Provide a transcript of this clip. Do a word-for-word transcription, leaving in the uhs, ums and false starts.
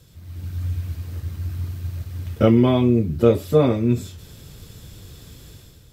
Among the sons